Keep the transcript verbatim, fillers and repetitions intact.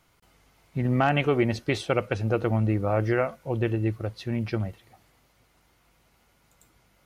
Il manico viene spesso rappresentato con dei vajra o delle decorazioni geometriche.